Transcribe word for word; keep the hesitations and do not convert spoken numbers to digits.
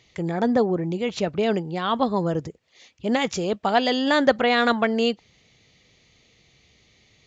நடந்த ஒரு நிகழ்ச்சி அப்படியே அவனுக்கு ஞாபகம் வருது. என்னாச்சு, பகலெல்லாம் அந்த பிரயாணம் பண்ணி